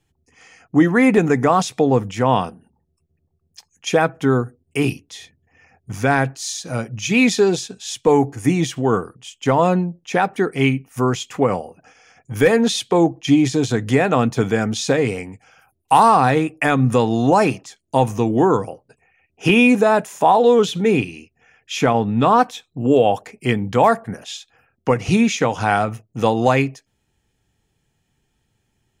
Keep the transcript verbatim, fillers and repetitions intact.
We read in the Gospel of John, chapter eight, that uh, Jesus spoke these words. John chapter eight, verse twelve. Then spoke Jesus again unto them, saying, I am the light of the world. He that follows me shall not walk in darkness, but he shall have the light